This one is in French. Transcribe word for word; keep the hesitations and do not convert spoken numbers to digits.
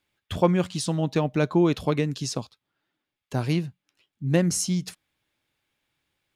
trois murs qui sont montés en placo et trois gaines qui sortent. T'arrives, même si